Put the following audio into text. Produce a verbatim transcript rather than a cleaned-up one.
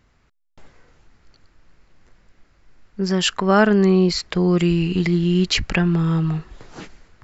зашкварные истории ильич про маму